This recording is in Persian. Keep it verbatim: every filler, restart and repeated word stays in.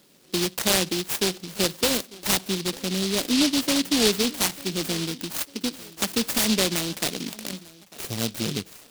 به یک کار، به یک شغل، حرفه تبدیل بکنه یا اینو بذاره تو حوزه تفریح زندگیش؟ بگه هفته چند بار من این کارو میکنم. چقدر جالب.